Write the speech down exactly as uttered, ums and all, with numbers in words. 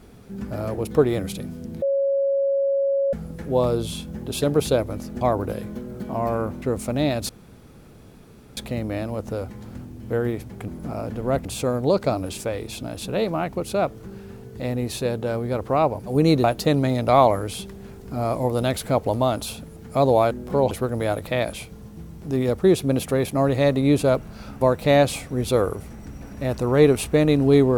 uh, was pretty interesting. It was December seventh, Harbor Day. Our Director of Finance came in with a very uh, direct, concerned look on his face. And I said, "Hey, Mike, what's up?" And he said, uh, "We got a problem. We need about ten million dollars uh, over the next couple of months. Otherwise, Pearl, we're going to be out of cash." The uh, previous administration already had to use up our cash reserve. At the rate of spending we were